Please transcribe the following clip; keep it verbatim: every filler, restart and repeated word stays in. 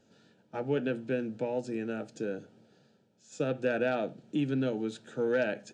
I wouldn't have been ballsy enough to sub that out, even though it was correct.